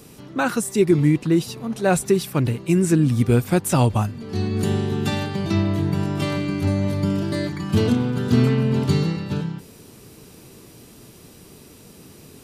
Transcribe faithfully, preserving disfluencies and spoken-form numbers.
Mach es dir gemütlich und lass dich von der Inselliebe verzaubern.